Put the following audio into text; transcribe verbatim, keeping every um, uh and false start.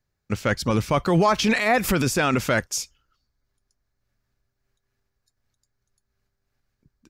effects, motherfucker. Watch an ad for the sound effects.